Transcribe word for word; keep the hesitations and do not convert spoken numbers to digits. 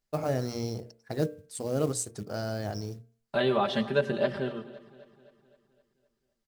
صح، يعني حاجات صغيرة بس بتبقى يعني. ايوه، عشان كده في الاخر